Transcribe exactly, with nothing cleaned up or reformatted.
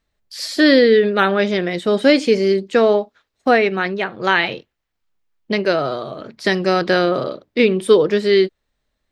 是蛮危险，没错，所以其实就会蛮仰赖那个整个的运作，就是